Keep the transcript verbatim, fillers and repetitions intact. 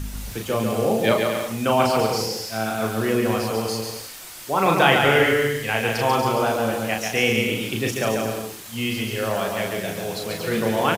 for John Moore. Yep. Yep. Nice horse, uh, a really nice horse. One on debut, you know, the times and all that were outstanding. You can just tell using your eyes how good that horse went through the line.